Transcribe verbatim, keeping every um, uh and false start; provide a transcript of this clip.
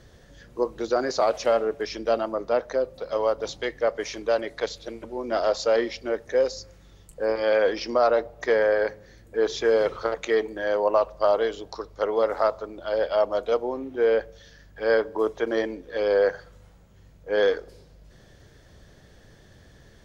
وەک دەزانێت سعات چار پێشنگدان ئەمەلدار کرد ئەوە دەستپێکا پێشنگدانی کەستن بوو نە ئاسایش نە کەس ژمارەك خەکێن وڵات پارێز و کوردپەروەر هاتن ئامادە بوون گوتنێن